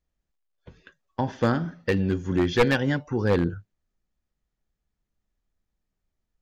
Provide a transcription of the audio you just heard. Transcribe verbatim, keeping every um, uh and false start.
Enfin, elle ne voulait jamais rien pour elle.